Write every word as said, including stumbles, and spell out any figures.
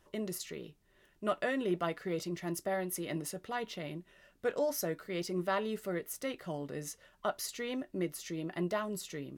industry, not only by creating transparency in the supply chain, but also creating value for its stakeholders upstream, midstream, and downstream.